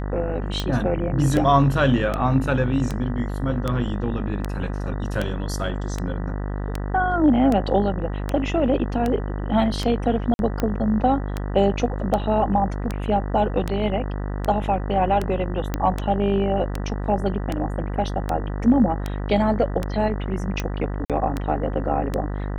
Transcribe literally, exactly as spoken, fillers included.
e, bir şey Yani bizim söyleyemeyeceğim. Antalya, Antalya ve İzmir büyük ihtimal daha iyi de olabilir İtalya, İtalyan o sahil kesimlerinden. Yani evet olabilir. Tabii şöyle İtalya hani şey tarafına bakıldığında e, çok daha mantıklı fiyatlar ödeyerek daha farklı yerler görebiliyorsun. Antalya'ya çok fazla gitmedim aslında birkaç defa gittim ama genelde otel turizmi çok yapılıyor Antalya'da galiba.